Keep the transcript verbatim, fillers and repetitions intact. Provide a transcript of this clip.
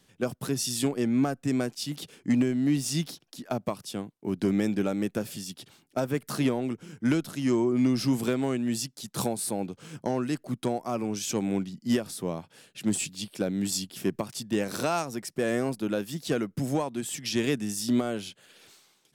Leur précision est mathématique, une musique qui appartient au domaine de la métaphysique. Avec Triangle, le trio nous joue vraiment une musique qui transcende. En l'écoutant allongé sur mon lit hier soir, je me suis dit que la musique fait partie des rares expériences de la vie qui a le pouvoir de suggérer des images.